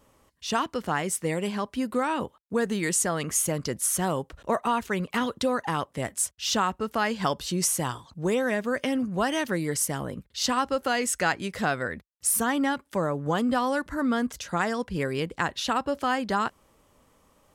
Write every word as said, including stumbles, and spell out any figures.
Shopify's there to help you grow. Whether you're selling scented soap or offering outdoor outfits, Shopify helps you sell. Wherever and whatever you're selling, Shopify's got you covered. Sign up for a one dollar per month trial period at shopify dot com.